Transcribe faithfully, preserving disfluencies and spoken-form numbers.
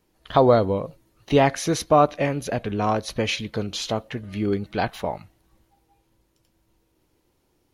However, the access path ends at a large specially constructed viewing platform.